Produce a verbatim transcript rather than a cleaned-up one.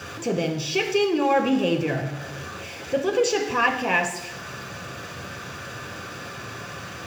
to then shifting your behavior. The Flip and Shift podcast